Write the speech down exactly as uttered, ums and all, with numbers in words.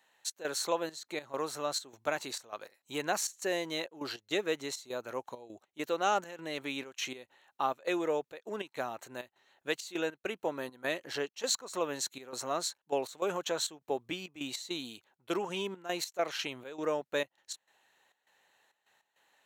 Slovenského rozhlasu v Bratislave. Je na scéne už deväťdesiat rokov. Je to nádherné výročie a v Európe unikátne, veď si len pripomeňme, že Československý rozhlas bol svojho času po bé bé cé druhým najstarším v Európe.